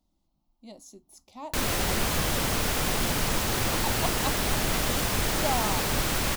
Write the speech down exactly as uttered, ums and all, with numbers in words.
Yes, it's cat. Stop.